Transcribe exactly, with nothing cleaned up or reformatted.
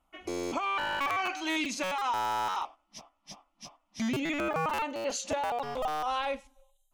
Lisa, do you understand life?